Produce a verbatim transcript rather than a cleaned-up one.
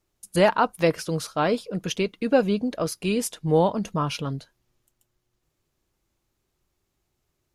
Sehr abwechslungsreich und besteht überwiegend aus Geest, Moor und Marschland.